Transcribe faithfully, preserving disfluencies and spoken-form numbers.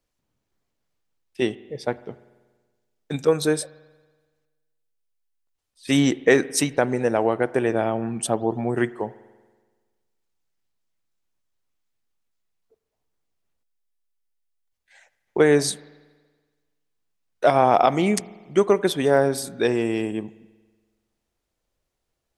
Sí, exacto. Entonces, sí, eh, sí, también el aguacate le da un sabor muy rico. Pues a, a mí, yo creo que eso ya es de